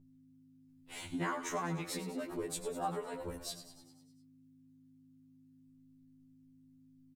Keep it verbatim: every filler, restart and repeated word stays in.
Now try mixing liquids with other liquids.